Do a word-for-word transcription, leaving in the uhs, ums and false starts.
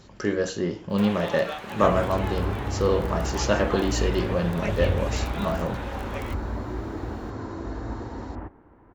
previously only my dad but my mum didn't, so my sister happily said it when my dad was not at home.